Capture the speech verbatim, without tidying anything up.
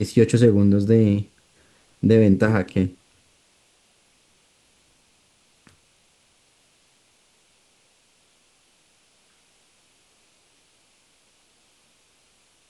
dieciocho segundos de, de ventaja que...